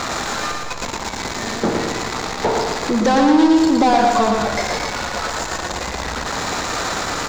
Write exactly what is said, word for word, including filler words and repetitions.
Донни Дарко.